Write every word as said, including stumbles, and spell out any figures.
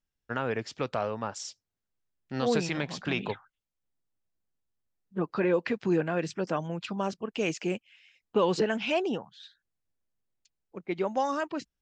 haber explotado más. No sé Uy, si me no, Juan Camilo. explico. Yo creo que pudieron haber explotado mucho más porque es que todos eran genios. Porque John Bonham, pues